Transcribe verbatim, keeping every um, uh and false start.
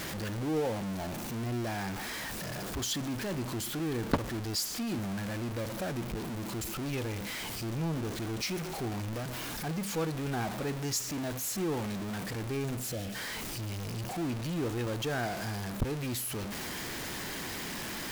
dell'uomo, nella eh, possibilità di costruire il proprio destino, nella libertà di, di costruire il mondo che lo circonda, al di fuori di una predestinazione, di una credenza in, in cui Dio aveva già eh, previsto